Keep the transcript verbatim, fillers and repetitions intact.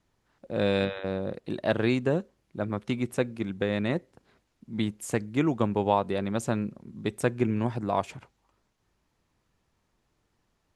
آه الاري ده لما بتيجي تسجل بيانات بيتسجلوا جنب بعض، يعني مثلا بيتسجل من واحد لعشرة.